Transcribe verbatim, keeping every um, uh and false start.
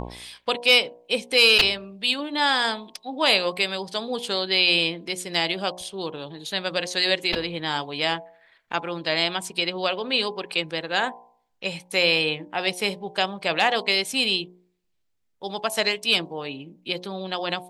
Porque este vi una, un juego que me gustó mucho de, de escenarios absurdos. Entonces me pareció divertido. Dije, nada, voy a, a preguntarle a Emma si quiere jugar conmigo, porque es verdad, este, a veces buscamos qué hablar o qué decir y cómo pasar el tiempo. Y, y esto es una buena